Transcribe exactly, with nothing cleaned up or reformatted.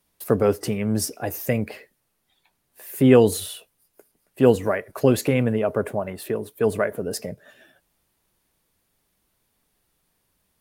for both teams, I think feels feels right. A close game in the upper twenties feels feels right for this game.